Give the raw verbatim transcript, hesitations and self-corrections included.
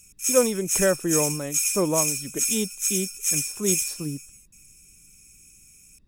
You don't even care for your own legs, so long as you can eat, eat, and sleep, sleep.